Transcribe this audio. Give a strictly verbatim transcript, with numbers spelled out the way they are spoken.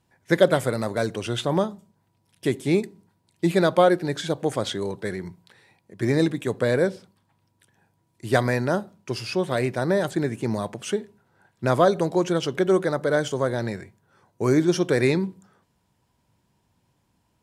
Δεν κατάφερε να βγάλει το ζέσταμα και εκεί είχε να πάρει την εξής απόφαση ο Τερίμ. Επειδή έλειπε και ο Πέρεθ, για μένα το σωστό θα ήταν, αυτή είναι η δική μου άποψη, να βάλει τον Κότσιρα στο κέντρο και να περάσει στο Βαγιανίδη. Ο ίδιος ο Τερίμ